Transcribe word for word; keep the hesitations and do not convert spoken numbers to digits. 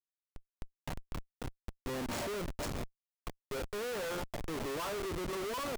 The air is lighter than the water.